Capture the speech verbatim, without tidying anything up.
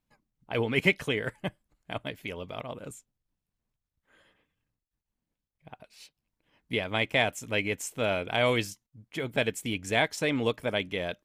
I will make it clear how I feel about all this. Gosh. Yeah, my cats, like, it's the, I always joke that it's the exact same look that I get